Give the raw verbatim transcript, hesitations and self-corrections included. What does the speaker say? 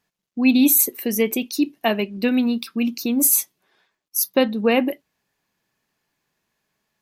Willis faisait équipe avec Dominique Wilkins, Spud Webb